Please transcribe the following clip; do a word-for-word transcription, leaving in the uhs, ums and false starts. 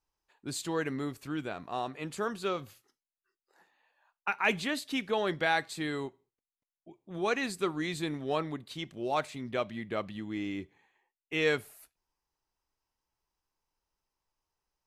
the story to move through them. Um, in terms of, I, I just keep going back to, what is the reason one would keep watching W W E if